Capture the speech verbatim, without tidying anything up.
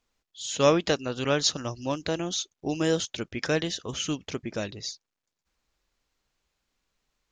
Su hábitat natural son los montanos húmedos tropicales o subtropicales.